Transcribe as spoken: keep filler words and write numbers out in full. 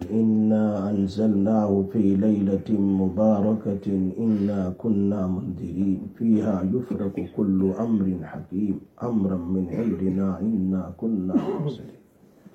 إنا أنزلناه في ليلة مباركة إنا كنا منذرين فيها يفرق كل أمر حكيم أمرا من عندنا إنا كنا مرسلين.